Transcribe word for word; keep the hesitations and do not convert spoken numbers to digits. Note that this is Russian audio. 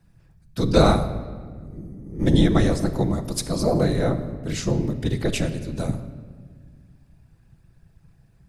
Туда мне моя знакомая подсказала, я пришел, мы перекачали туда.